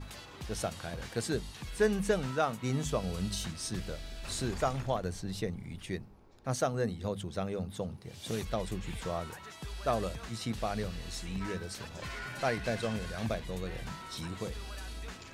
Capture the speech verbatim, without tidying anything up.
就散开了。可是真正让林爽文起事的是彰化的知县于俊，他上任以后主张用重点，所以到处去抓人。到了一七八六年十一月的时候，大理戴庄有两百多个人集会，